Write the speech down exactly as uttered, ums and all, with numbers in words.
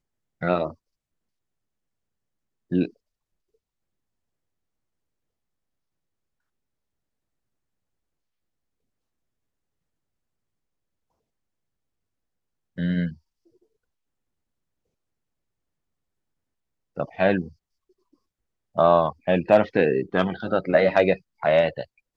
اه. ل- امم. طب حلو. اه حلو، تعرف ت- تعمل خطط لاي حاجه في حياتك.